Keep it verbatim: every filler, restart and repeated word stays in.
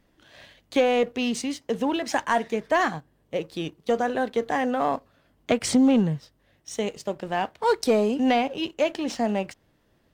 Και επίσης δούλεψα αρκετά εκεί. Και όταν λέω αρκετά εννοώ έξι μήνες σε, στο ΚΔΑΠ. Οκ. Okay. Ναι, έκλεισαν έξι.